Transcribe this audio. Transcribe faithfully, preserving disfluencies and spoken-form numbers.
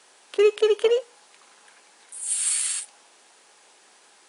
キリキリキリ。